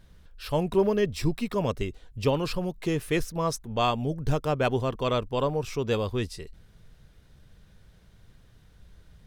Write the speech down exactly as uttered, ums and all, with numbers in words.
সংক্রমণের ঝুঁকি কমাতে জনসমক্ষে ফেস মাস্ক বা মুখঢাকা ব্যবহার করার পরামর্শ দেওয়া হয়েছে।